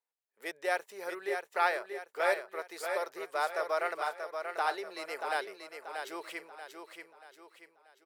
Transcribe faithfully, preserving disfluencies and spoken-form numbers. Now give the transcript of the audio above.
विद्यार्थीहरूले प्राय गैर प्रतिस्पर्धी वातावरणमा तालिम लिने हुनाले जोखिम जोखिम जोखिम